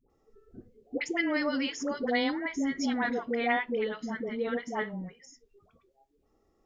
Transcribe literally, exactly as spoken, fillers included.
Este nuevo disco traía una esencia más rockera que los anteriores álbumes.